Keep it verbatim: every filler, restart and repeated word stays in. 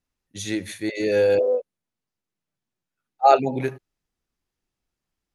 J'ai fait, heu ah l'Anglet